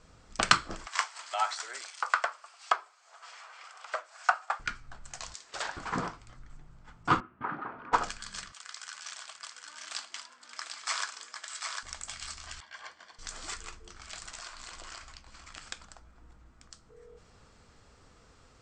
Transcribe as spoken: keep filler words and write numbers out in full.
Box three.